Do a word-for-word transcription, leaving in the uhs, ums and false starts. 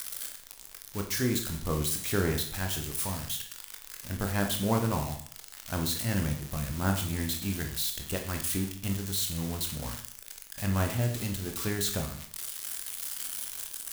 What trees composed the curious patches of forest? And perhaps more than all, I was animated by a mountaineer's eagerness to get my feet into the snow once more, and my head into the clear sky.